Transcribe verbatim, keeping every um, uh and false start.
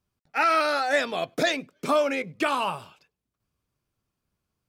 I am a pink pony god.